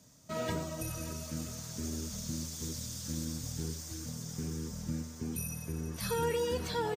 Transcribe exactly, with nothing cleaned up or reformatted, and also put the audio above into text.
थोड़ी थोड़ी